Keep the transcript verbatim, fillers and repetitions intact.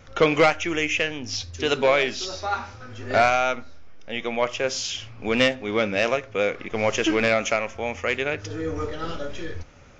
Congratulations to, to the boys. Um, and you can watch us win it. We weren't there, like, but you can watch us win it on Channel four on Friday night. Because we were working hard, don't you?